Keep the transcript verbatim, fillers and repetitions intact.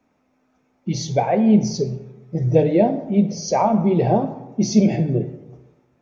Issebɛed yid-sen, d dderya i d-tesɛa Bilha i Si Mḥemmed.